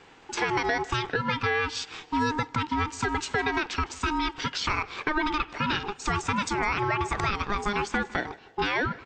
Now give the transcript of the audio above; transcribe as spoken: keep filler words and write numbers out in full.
Time my mom said, oh my gosh, you look like you had so much fun on that trip, send me a picture. I want to get it printed. So I sent it to her, and where does it live? It lives on her cell phone. No?